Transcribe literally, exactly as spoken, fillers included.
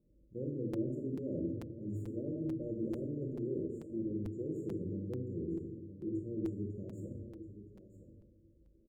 Then they mounted again, and surrounded by the army of the earth who were rejoicing in their victory, returned to the castle.